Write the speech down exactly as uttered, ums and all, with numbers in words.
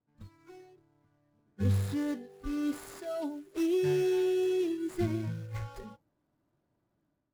It should be so easy.